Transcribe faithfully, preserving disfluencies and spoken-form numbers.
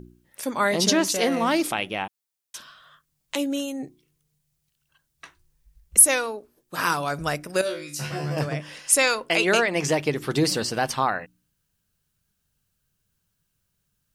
From R J. And just in life, I guess. I mean, so, wow, I'm like literally two months away. So, and I, you're I, an executive producer, so that's hard.